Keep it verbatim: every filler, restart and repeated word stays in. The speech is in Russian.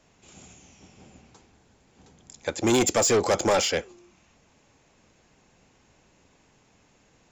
отменить посылку от маши